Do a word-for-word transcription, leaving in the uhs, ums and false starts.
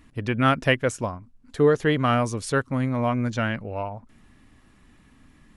It did not take us long. Two or three miles of circling along the giant wall.